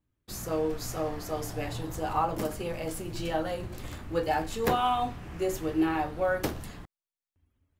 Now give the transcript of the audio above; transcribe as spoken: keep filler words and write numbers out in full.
So, so, so special to all of us here at C G L A. Without you all, this would not work.